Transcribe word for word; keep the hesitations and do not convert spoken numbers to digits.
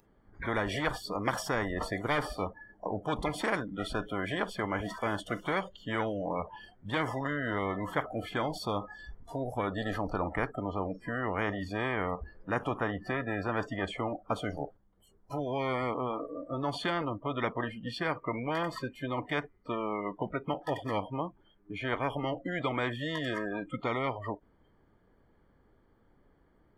de la G I R S à Marseille. Et c'est grâce au potentiel de cette G I R S et aux magistrats instructeurs qui ont euh, bien voulu euh, nous faire confiance pour euh, diligenter l'enquête que nous avons pu réaliser euh, la totalité des investigations à ce jour. Pour euh, un ancien un peu de la police judiciaire comme moi, c'est une enquête euh, complètement hors norme. J'ai rarement eu dans ma vie, et tout à l'heure, je